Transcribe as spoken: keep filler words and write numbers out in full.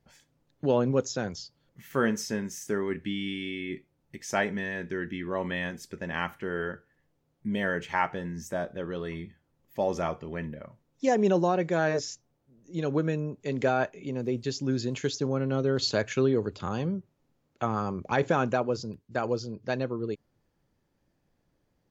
Well, in what sense? For instance, there would be excitement, there would be romance, but then after marriage happens, that, that really falls out the window. Yeah, I mean, a lot of guys, you know, women and guys, you know, they just lose interest in one another sexually over time. Um, I found that wasn't, that wasn't, that never really